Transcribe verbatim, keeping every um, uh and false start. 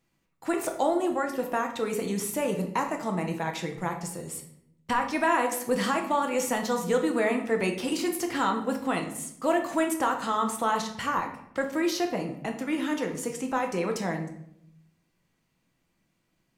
Quince only works with factories that use safe and ethical manufacturing practices. Pack your bags with high-quality essentials you'll be wearing for vacations to come with Quince. Go to quince.com slash pack for free shipping and three sixty-five day return.